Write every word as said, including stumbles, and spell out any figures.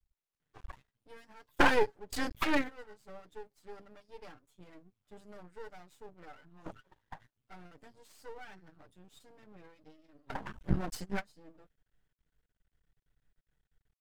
因为它最我记得最热的时候就只有那么一两天，就是那种热到受不了，然后呃，但是室外还好，就是室内会有一点点冷，然后其他时间都。